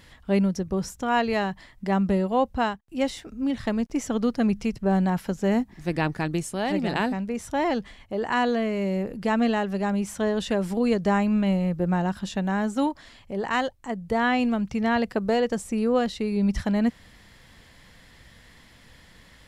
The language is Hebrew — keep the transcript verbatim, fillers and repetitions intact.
ראינו את זה באוסטרליה, גם באירופה. יש מלחמת הישרדות אמיתית בענף הזה. וגם כאן בישראל, וגם אל-על? כאן בישראל. אל-על, גם אל-על וגם ישראל שעברו ידיים במהלך השנה הזו. אל-על עדיין ממתינה לקבל את הסיוע שהיא מתחננת.